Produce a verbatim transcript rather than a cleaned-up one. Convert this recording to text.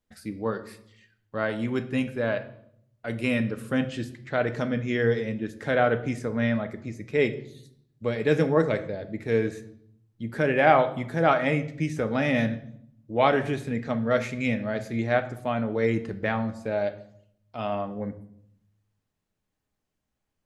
actually works, right? You would think that, again, the French just try to come in here and just cut out a piece of land like a piece of cake, but it doesn't work like that, because you cut it out, you cut out any piece of land, water's just going to come rushing in, right? So you have to find a way to balance that um, when